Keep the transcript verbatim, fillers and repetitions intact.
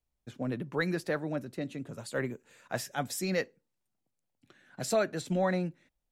Just wanted to bring this to everyone's attention because I started, I, I've seen it. I saw it this morning